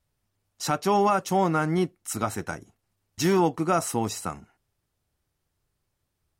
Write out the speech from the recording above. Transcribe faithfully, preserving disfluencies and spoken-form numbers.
社長は長男に継がせたい。じゅうおくが総資産。